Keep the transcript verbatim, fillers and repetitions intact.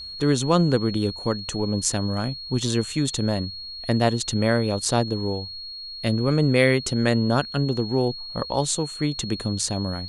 There is one liberty accorded to women samurai, which is refused to men, and that is to marry outside the rule. And women married to men not under the rule are also free to become samurai.